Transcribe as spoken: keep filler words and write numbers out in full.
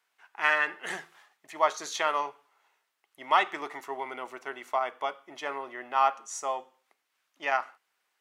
And if you watch this channel, you might be looking for women over thirty-five, but in general, you're not. So, yeah.